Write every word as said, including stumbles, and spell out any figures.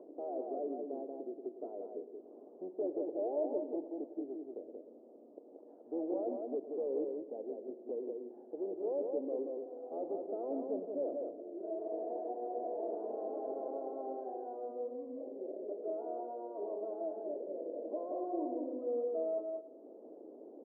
writing back to the society. He says of all the books that you have read, the ones that they, that is the slaves, have enjoyed the most are the sounds and hymns.